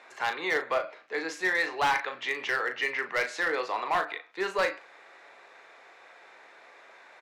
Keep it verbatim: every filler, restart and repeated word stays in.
this time of year, but there's a serious lack of ginger or gingerbread cereals on the market. Feels like